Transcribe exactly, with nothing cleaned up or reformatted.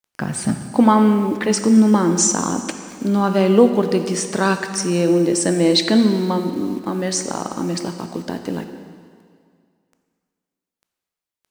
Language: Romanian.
acasă. Cum am crescut numai în sat, nu aveai locuri de distracție unde să mergi. Când am, am, mers, la, am mers la facultate, la